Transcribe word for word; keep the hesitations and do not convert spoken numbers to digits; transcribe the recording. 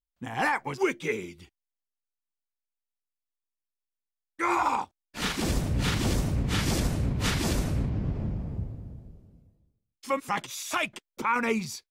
Now that was wicked! Gah! For fuck's sake, ponies!